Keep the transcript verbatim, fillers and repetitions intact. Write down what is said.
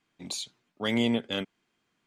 ringing